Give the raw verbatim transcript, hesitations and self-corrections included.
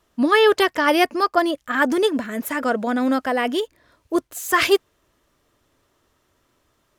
म एउटा कार्यात्मक अनि आधुनिक भान्साघर बनाउनका लागि उत्साहित छु।